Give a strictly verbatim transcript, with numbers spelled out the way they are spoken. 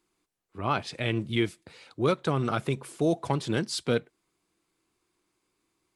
Right. And you've worked on, I think, four continents, but